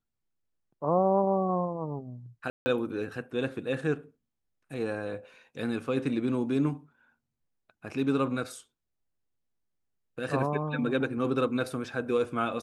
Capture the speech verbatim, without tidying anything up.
اه. لو خدت بالك في الاخر، هي يعني الفايت اللي بينه وبينه هتلاقيه بيضرب نفسه في اخر الفيلم، لما جاب لك اه. ان هو بيضرب نفسه مفيش حد واقف معاه